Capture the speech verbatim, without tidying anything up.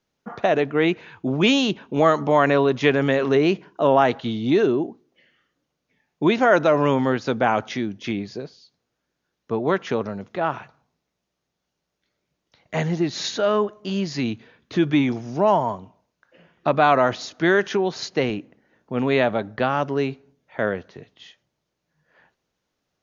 pedigree. We weren't born illegitimately like you. We've heard the rumors about you, Jesus, but we're children of God. And it is so easy to be wrong about our spiritual state when we have a godly heritage.